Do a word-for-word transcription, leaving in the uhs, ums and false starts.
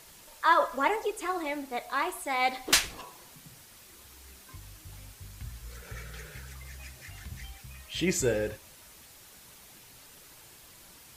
Oh, why don't you tell him that I said... She said...